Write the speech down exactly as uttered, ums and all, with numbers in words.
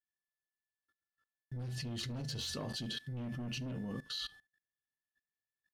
Matthews later started Newbridge Networks.